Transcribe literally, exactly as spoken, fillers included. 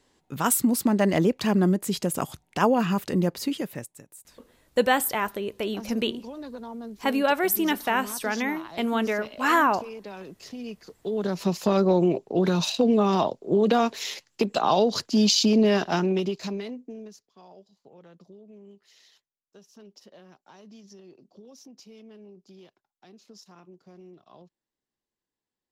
Was muss man denn erlebt haben, damit sich das auch dauerhaft in der Psyche festsetzt? The best athlete that you can be. Have you ever seen a fast runner and wonder, wow? Krieg oder Verfolgung oder Hunger oder gibt auch die Schiene äh, Medikamentenmissbrauch oder Drogen. Das sind äh, all diese großen Themen, die Einfluss haben können auf